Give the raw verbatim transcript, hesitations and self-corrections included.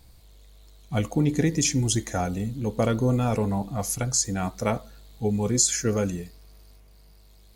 Alcuni critici musicali lo paragonarono a Frank Sinatra o Maurice Chevalier.